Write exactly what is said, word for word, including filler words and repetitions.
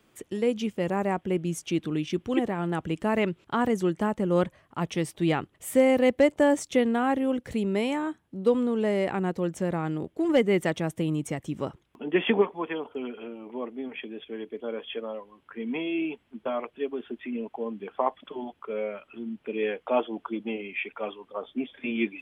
legiferarea plebiscitului și punerea în aplicare a rezultatelor acestuia. Se repetă scenariul Crimeea, domnule Anatol Țăranu. Cum vedeți această inițiativă? Desigur că putem să vorbim și despre repetarea scenariului Crimeei, dar trebuie să ținem cont de faptul că între cazul Crimeei și cazul Transnistriei